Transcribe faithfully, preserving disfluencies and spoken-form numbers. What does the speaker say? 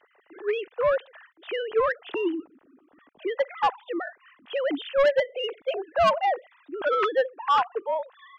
resource to your team, to the customer, to ensure that these things go as smooth as possible